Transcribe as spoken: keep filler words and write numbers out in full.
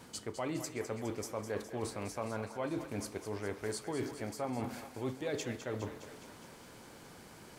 политики, это будет ослаблять курсы национальных валют, в принципе, это уже и происходит, тем самым выпячивать как бы